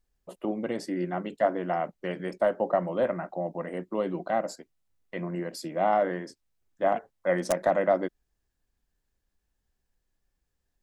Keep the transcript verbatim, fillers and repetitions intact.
costumbres y dinámicas de, la, de, de esta época moderna, como por ejemplo educarse en universidades, ya realizar carreras de